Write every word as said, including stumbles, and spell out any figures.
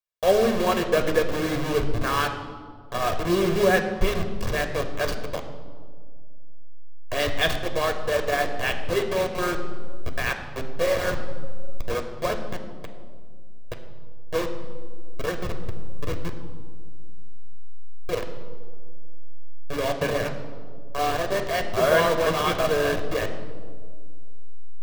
only one in W W E who is not, uh, who, who has been Santos Escobar. And Escobar said that that takeover, the match was there, there were questions. We all there. Uh, and then Escobar went on to, yes.